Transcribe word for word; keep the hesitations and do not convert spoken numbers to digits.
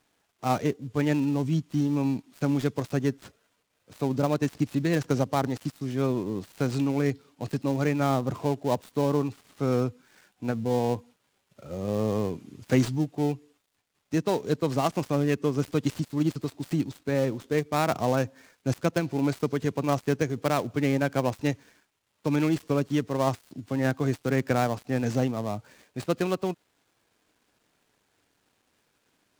a i úplně nový tým se může prosadit. Jsou dramatický příběhy, dneska za pár měsíců, že se znuli, ocitnou hry na vrcholku App Store nebo uh, Facebooku. Je to, je to vzácnost, samozřejmě je to ze sto tisíc lidí, co to zkusí, uspěje, uspěje pár, ale dneska ten průmysl po těch patnácti letech vypadá úplně jinak a vlastně to minulý století je pro vás úplně jako historie, která je vlastně nezajímavá. My jsme tímhletou